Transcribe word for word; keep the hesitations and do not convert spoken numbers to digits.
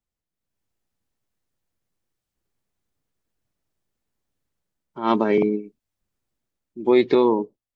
हाँ भाई, वही तो।